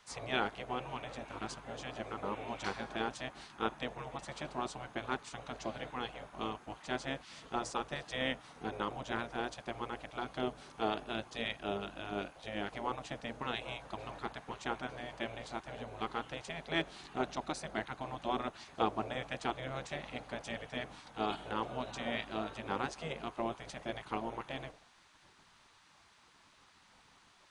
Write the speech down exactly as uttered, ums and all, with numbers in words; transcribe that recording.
Senior આગેવાનો અને જે ધારાસભ્યો છે જેમના નામો જાહેર થયા છે તે પણ ઉપસ્થિત છે. થોડા સમય પહેલા જ શંકર ચૌધરી પણ અહીં પહોંચ્યા છે. સાથે જે નામો જાહેર થયા છે તેમાંના કેટલાક જે જે આગેવાનો છે તે પણ અહીં કમલમ ખાતે પહોંચ્યા હતા અને તેમની સાથે જે મુલાકાત થઈ છે. એટલે ચોક્કસ બેઠકોનો દોર બંને રીતે ચાલી રહ્યો છે. એક જે રીતે નામો જે જે નારાજગી પ્રવૃત્તિ છે તેને ખાળવા માટે અને